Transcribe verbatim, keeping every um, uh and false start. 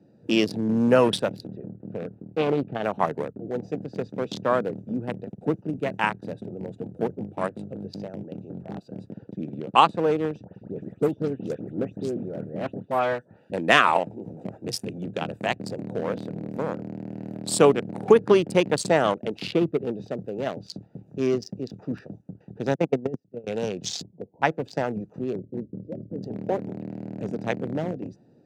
is no substitute for any kind of hardware. When synthesis first started, you had to quickly get access to the most important parts of the sound-making process. So you have your oscillators, you have your filters, you have your mixer, you have your amplifier, and now, this thing, you've got effects and chorus and reverb. So to quickly take a sound and shape it into something else is, is crucial. Because I think in this day and age, the type of sound you create is just as important as the type of melodies